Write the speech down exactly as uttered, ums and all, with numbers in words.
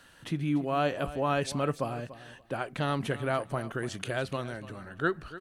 T T Y F Y Smuttify dot com. Check it out. Find Crazy Casbah on there and join our group.